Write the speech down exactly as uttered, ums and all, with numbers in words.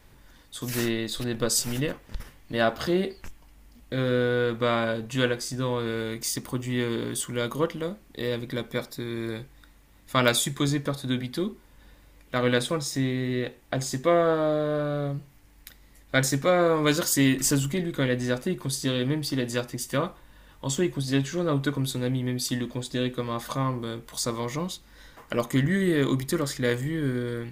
sur des, sur des bases similaires. Mais après, euh, bah, dû à l'accident euh, qui s'est produit euh, sous la grotte, là, et avec la perte, euh, enfin la supposée perte d'Obito, la relation, elle s'est, elle s'est pas, enfin, elle s'est pas, on va dire que c'est Sasuke, lui, quand il a déserté, il considérait, même s'il a déserté, et cetera, en soi, il considérait toujours Naruto comme son ami, même s'il le considérait comme un frein bah, pour sa vengeance. Alors que lui, Obito, lorsqu'il a vu euh,